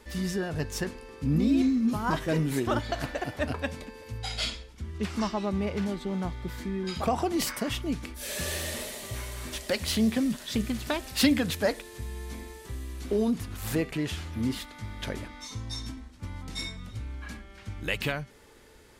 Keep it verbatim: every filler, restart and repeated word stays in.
dieses Rezept nie machen will. Ich mache aber mehr immer so nach Gefühl. Kochen ist Technik. Speck, Schinken. Schinkenspeck? Schinkenspeck. Und wirklich nicht teuer. Lecker,